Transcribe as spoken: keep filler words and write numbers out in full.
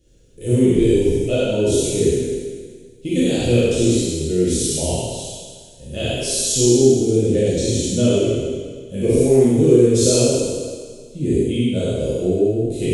every bit with the utmost care. He could not help teaching the very smallest, and that is so good he had to teach another, and before he knew it himself, he had eaten up the whole cake.